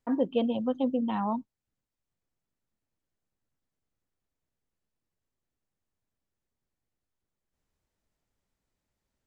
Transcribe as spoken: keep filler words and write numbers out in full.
Thám Tử Kiên thì em có xem phim nào không?